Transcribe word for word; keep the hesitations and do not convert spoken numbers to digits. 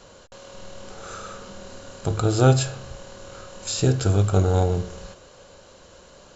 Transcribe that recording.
показать все тв каналы